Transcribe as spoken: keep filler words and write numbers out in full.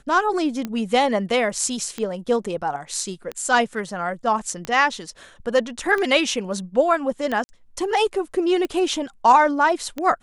Not only did we then and there cease feeling guilty about our secret ciphers and our dots and dashes, but the determination was born within us to make of communication our life's work.